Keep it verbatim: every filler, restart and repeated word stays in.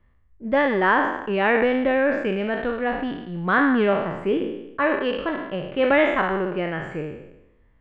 The last এয়াৰবেণ্ডাৰৰ cinematography ইমান নীৰস আছিল আৰু এইখন একেবাৰে চাবলগীয়া নাছিল।